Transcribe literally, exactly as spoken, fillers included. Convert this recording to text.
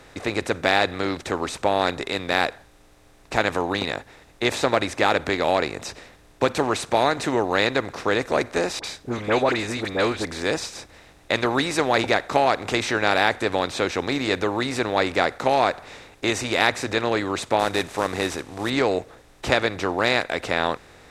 you think it's a bad move to respond in that kind of arena if somebody's got a big audience. But to respond to a random critic like this, who nobody even knows exists, and the reason why he got caught, in case you're not active on social media, the reason why he got caught is he accidentally responded from his real Kevin Durant account,